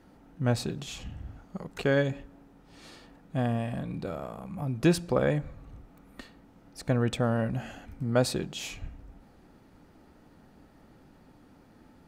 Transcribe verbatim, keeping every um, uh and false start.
message. Okay. And um, on display, it's going to return message.